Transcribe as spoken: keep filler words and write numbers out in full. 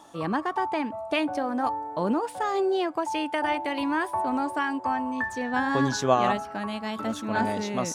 山形店店長の小野さんにお越しいただいております。小野さん、こんにちは。こんにちは。よろしくお願いいたします。